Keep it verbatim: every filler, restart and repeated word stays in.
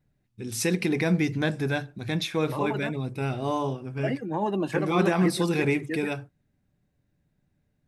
السلك اللي كان بيتمد ده ما كانش فيه واي ما فاي هو باين ده. وقتها، اه انا ايوه، فاكر. ما هو ده، مش كان انا بقول بيقعد لك يعمل عليه، صوت بس غريب كده. كده.